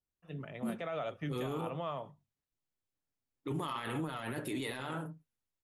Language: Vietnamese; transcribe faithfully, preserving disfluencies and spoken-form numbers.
trên mạng mà, cái đó gọi là filter Ừ, đúng không? đúng rồi đúng rồi, nó kiểu vậy đó.